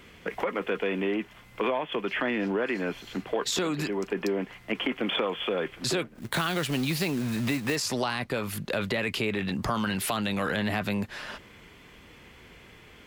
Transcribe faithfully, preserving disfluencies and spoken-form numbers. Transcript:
equipment that they need, but also the training and readiness. It's important so for them to do what they do and, and keep themselves safe. So, Congressman, you think th- this lack of, of dedicated and permanent funding or and having